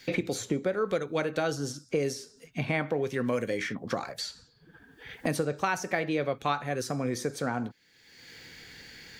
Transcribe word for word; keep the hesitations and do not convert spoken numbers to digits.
people stupider, but what it does is, is hamper with your motivational drives. And so the classic idea of a pothead is someone who sits around